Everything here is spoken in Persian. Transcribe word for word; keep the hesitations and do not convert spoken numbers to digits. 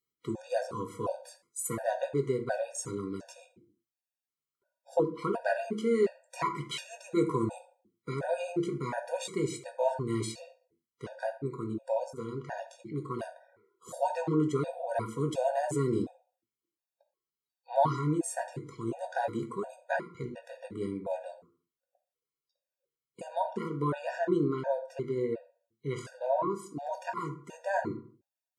دوری از آفات، صدقه بده برای سلامتی. خب حالا برای اینکه تأکید بکنیم، برای اینکه برداشت اشتباه نشه، دقت میکنیم باز دارم تأکید میکنم خودمون رو جای عرفا جا نزنیم. ما همین سطح پایین رو قوی کنیم بعد پله پله بیایم بالا. امام درباره همین مراتب اخلاص متعددن